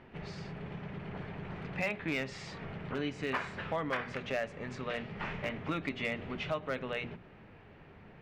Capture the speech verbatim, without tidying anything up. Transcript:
The pancreas releases hormones such as insulin and glucagon, which help regulate